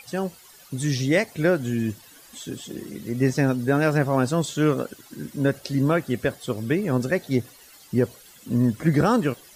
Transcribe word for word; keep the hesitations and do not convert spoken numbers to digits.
question du GIEC, là, du, sur, sur, les dernières informations sur notre climat qui est perturbé, on dirait qu'il y a une plus grande